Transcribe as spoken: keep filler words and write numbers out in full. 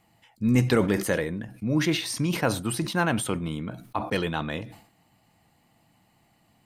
Nitroglycerin můžeš smíchat s dusičnanem sodným a pilinami